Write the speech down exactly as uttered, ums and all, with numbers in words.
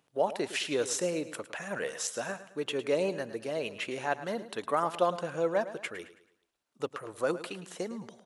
What if she essayed for Paris that which again and again she had meant to graft onto her repertory? The provoking thimble.